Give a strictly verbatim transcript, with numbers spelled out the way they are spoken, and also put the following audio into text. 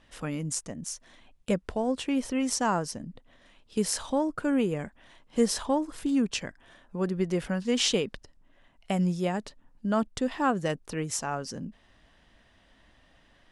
For instance, a paltry three thousand, his whole career, his whole future would be differently shaped, and yet not to have that three thousand.